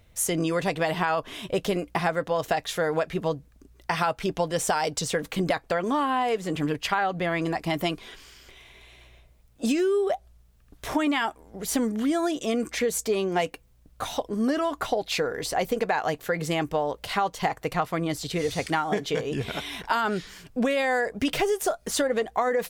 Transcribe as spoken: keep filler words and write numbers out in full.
And you were talking about how it can have ripple effects for what people, how people decide to sort of conduct their lives in terms of childbearing and that kind of thing. You point out some really interesting, like, little cultures. I think about, like, for example, Caltech, the California Institute of Technology, yeah. um, where because it's sort of an art of